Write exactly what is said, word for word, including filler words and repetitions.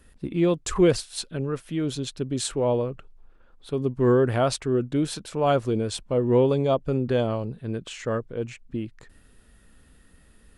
The eel twists and refuses to be swallowed, so the bird has to reduce its liveliness by rolling up and down in its sharp-edged beak.